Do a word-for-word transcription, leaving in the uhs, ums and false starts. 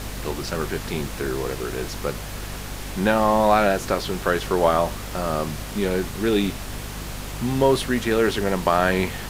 till December fifteenth or whatever it is. But no, a lot of that stuff's been priced for a while. Um, you know, really, most retailers are going to buy